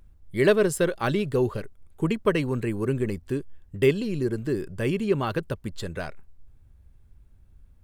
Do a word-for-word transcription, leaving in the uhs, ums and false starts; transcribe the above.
இளவரசர் அலி கௌஹர் குடிப்படை ஒன்றை ஒருங்கிணைத்து டெல்லியிலிருந்து தைரியமாகத் தப்பிச் சென்றார்.